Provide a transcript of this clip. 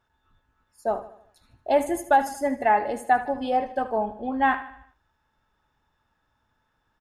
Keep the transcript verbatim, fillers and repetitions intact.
So, este espacio central está cubierto con una